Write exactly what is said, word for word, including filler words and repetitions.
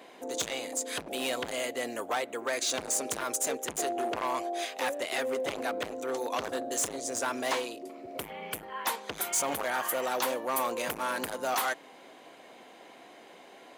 The chance, being led in the right direction, sometimes tempted to do wrong. After everything I've been through, all of the decisions I made, somewhere I feel I went wrong. Am I another art?